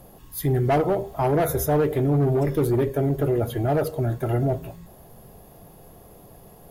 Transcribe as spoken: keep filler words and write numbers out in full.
Sin embargo, ahora se sabe que no hubo muertes directamente relacionadas con el terremoto.